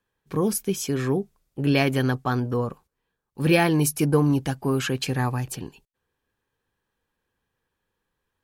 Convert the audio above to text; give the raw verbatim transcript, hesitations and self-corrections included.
Просто сижу, глядя на Пандору. В реальности дом не такой уж очаровательный.